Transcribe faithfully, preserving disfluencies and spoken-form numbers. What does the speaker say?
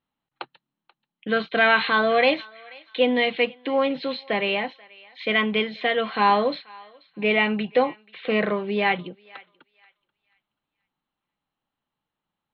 Los trabajadores que no efectúen sus tareas serán desalojados del ámbito ferroviario.